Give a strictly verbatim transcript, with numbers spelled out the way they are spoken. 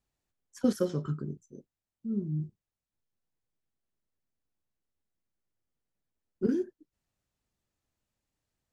そうそうそう、確率。うん。うん